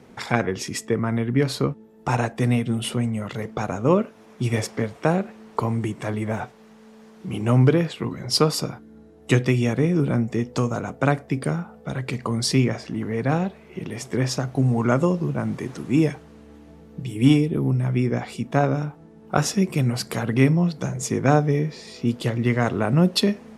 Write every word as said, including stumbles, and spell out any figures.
relajar el sistema nervioso para tener un sueño reparador y despertar con vitalidad. Mi nombre es Rubén Sosa. Yo te guiaré durante toda la práctica para que consigas liberar el estrés acumulado durante tu día. Vivir una vida agitada hace que nos carguemos de ansiedades y que al llegar la noche